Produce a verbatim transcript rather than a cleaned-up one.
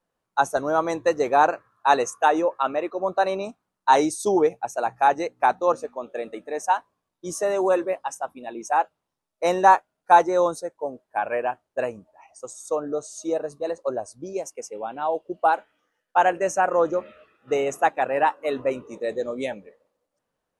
hasta nuevamente llegar al estadio Américo Montanini. Ahí sube hasta la calle catorce con treinta y tres A y se devuelve hasta finalizar en la calle once con carrera treinta. Esos son los cierres viales o las vías que se van a ocupar para el desarrollo de esta carrera el veintitrés de noviembre.